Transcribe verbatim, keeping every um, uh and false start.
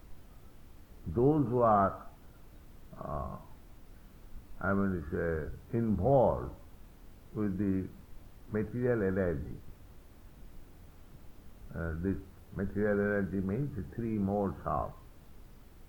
those who are, uh, I mean, say, involved with the material energy. Uh, this material energy means the three modes of